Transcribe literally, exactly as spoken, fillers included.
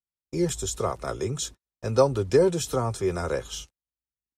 eerste straat naar links en dan de derde straat weer naar rechts.